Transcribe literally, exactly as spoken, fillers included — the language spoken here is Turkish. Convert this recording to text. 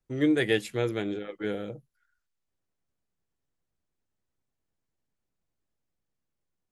Bugün de geçmez bence abi ya.